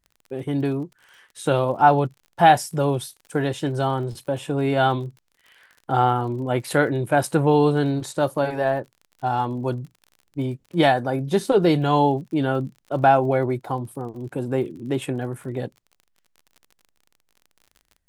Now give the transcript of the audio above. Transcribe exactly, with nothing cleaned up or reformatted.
Hindu, so I would pass those traditions on, especially um, um, like certain festivals and stuff like that. Um, would be yeah, like just so they know, you know, about where we come from, because they they should never forget.